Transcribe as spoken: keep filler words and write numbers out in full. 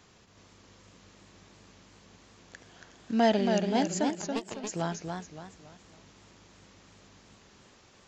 Мэрилин Мэнсон «Зла».